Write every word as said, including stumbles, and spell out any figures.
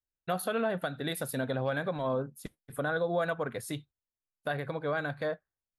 no solo los infantilizan, sino que los vuelven como si fueran algo bueno porque sí. ¿Sabes? Que es como que, bueno, es que